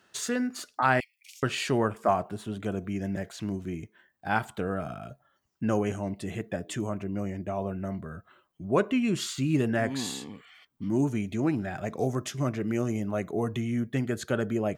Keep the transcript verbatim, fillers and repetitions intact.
Since I for sure thought this was gonna be the next movie after uh, No Way Home to hit that two hundred million dollar number, what do you see the next Mm. movie doing that? Like over two hundred million? Like, or do you think it's gonna be like